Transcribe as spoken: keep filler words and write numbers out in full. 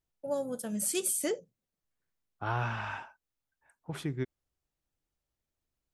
뽑아보자면 스위스? 아, 혹시 그